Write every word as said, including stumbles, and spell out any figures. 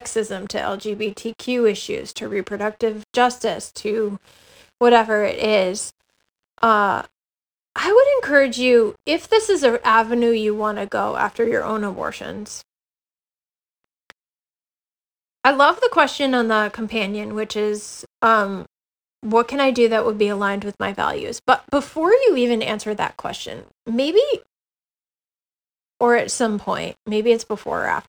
sexism to L G B T Q issues to reproductive justice to whatever it is, uh, I would encourage you, if this is an avenue you want to go after your own abortions. I love the question on the companion, which is, um, what can I do that would be aligned with my values? But before you even answer that question, maybe, or at some point, maybe it's before or after,